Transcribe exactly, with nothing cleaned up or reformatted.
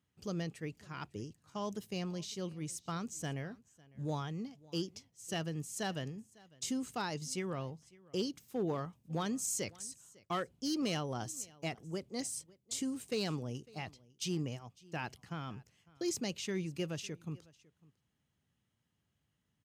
complimentary copy, call the Family Shield Response Center, one eight seven seven, two five zero, eight four one six, or email us at witness to family at gmail dot com. Please make sure you give us your complete